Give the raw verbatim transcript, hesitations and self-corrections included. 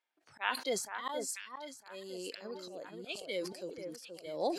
practice as a, I would call it negative coping skill,